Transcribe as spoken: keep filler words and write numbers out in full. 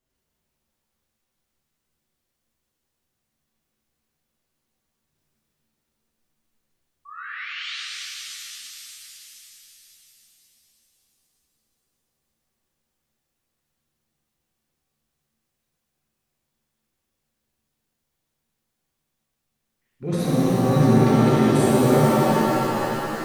بص، انا بفضل زي ما انت قلت كده الصوره.